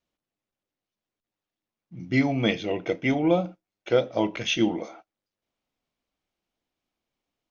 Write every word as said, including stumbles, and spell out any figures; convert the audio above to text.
Viu més el que piula que el que xiula.